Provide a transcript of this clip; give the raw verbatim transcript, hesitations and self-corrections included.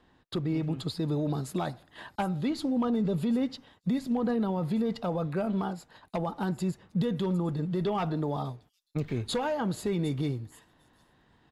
to be able to save a woman's life. And this woman in the village, this mother in our village, our grandmas, our aunties, they don't know them, they don't have the know-how. Okay. So I am saying again,